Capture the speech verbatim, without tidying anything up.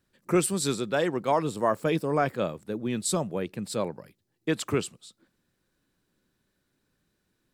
Christmas is a day, regardless of our faith or lack of, that we in some way can celebrate. It's Christmas.